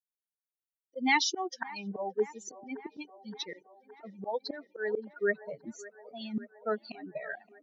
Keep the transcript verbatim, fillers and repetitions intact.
The National Triangle was a significant feature of Walter Burley Griffin's plan for Canberra.